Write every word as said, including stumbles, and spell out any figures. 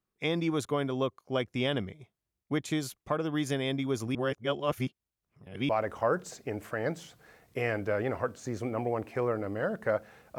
Andy was going to look like the enemy, which is part of the reason Andy was leaving robotic hearts in France, and uh, you know, heart disease, number one killer in America.